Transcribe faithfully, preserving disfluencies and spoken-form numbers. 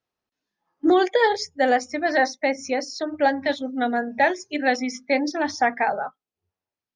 Moltes de les seves espècies són plantes ornamentals i resistents a la secada.